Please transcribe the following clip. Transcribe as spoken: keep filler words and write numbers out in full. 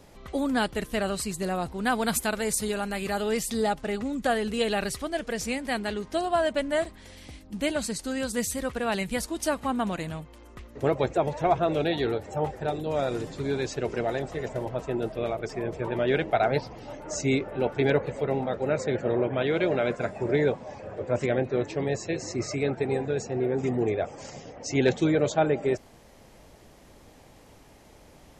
Una tercera dosis de la vacuna. Buenas tardes, soy Yolanda Guirado. Es la pregunta del día y la responde el presidente andaluz. Todo va a depender de los estudios de seroprevalencia. Escucha a Juanma Moreno. Bueno, pues estamos trabajando en ello. Lo que estamos esperando al estudio de seroprevalencia que estamos haciendo en todas las residencias de mayores para ver si los primeros que fueron a vacunarse, que fueron los mayores, una vez transcurrido pues, prácticamente ocho meses, si siguen teniendo ese nivel de inmunidad. Si el estudio nos sale que es